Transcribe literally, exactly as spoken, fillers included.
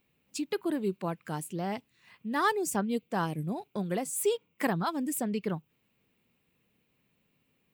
சிட்டுக்குருவி பாட்காஸ்ட்ல நானும் சம்யுக்தா அருணும் உங்களை சீக்கிரமா வந்து சந்திக்கிறோம்.